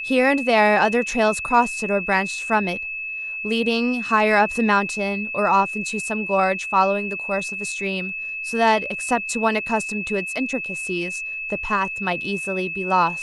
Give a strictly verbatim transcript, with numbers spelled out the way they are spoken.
Here and there, other trails crossed it or branched from it, leading higher up the mountain or off into some gorge following the course of a stream, so that, except to one accustomed to its intricacies, the path might easily be lost.